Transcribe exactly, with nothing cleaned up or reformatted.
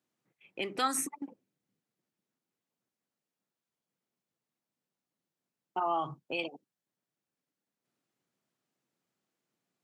Entonces, no, era